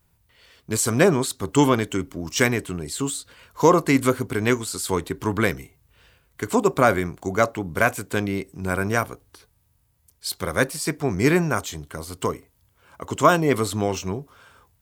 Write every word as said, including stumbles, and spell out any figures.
Несъмнено, с пътуването и поучението на Исус, хората идваха при Него със своите проблеми. Какво да правим, когато братята ни нараняват? Справете се по мирен начин, каза Той. Ако това не е възможно,